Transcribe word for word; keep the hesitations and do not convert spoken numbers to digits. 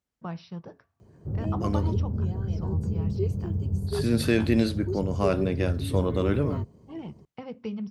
başladık. Ee, ama bana Anladım. çok katkısı oldu gerçekten. Sizin sevdiğiniz bir konu haline geldi sonradan, öyle mi? Evet, evet benim